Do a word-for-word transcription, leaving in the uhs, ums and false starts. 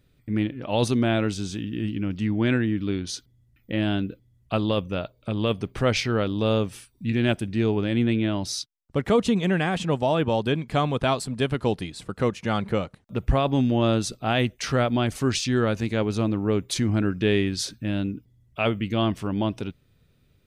I mean, all that matters is, you know, do you win or you lose? And I love that. I love the pressure. I love you didn't have to deal with anything else. But coaching international volleyball didn't come without some difficulties for Coach John Cook. The problem was I trapped my first year. I think I was on the road two hundred days, and I would be gone for a month at a